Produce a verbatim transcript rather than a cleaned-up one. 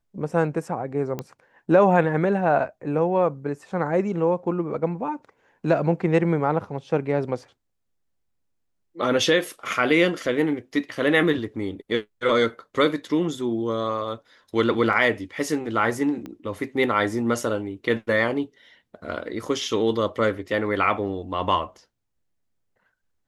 مثلا تسع اجهزه مثلا. لو هنعملها اللي هو بلاي ستيشن عادي اللي هو كله بيبقى جنب بعض، لا ممكن نرمي معانا خمستاشر جهاز مثلا. انا شايف حاليا خلينا نبتدي، خلينا نعمل الاثنين. ايه رايك؟ برايفت رومز و... وال- والعادي، بحيث ان اللي عايزين لو في اتنين عايزين مثلا كده يعني، آه، يخشوا اوضه برايفت يعني ويلعبوا مع بعض.